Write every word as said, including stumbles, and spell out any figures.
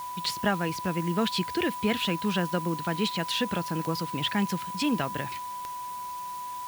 Z Prawa i Sprawiedliwości, który w pierwszej turze zdobył dwadzieścia trzy procent głosów mieszkańców. Dzień dobry.